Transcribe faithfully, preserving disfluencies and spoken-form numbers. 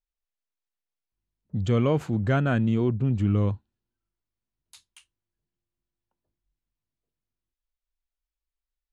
Jọ̀lọ́ọ̀fù Ghana ni ó dùn jùlọ.